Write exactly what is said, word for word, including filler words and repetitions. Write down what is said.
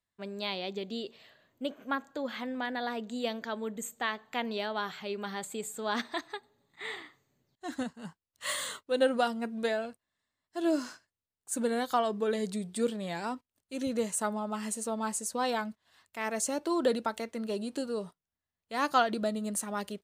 ya. Jadi nikmat Tuhan mana lagi yang kamu dustakan ya, wahai mahasiswa. Bener banget, Bel. Aduh, sebenarnya kalau boleh jujur nih ya, iri deh sama mahasiswa-mahasiswa yang K R S-nya tuh udah dipaketin kayak gitu tuh. Ya, kalau dibandingin sama kita